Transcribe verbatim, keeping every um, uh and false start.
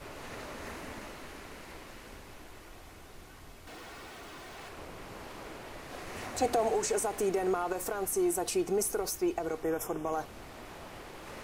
Přitom už za týden má ve Francii začít mistrovství Evropy ve fotbale.